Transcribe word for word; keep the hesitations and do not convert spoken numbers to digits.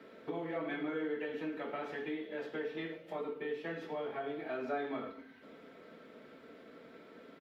Improve your memory retention capacity, especially for the patients who are having Alzheimer's.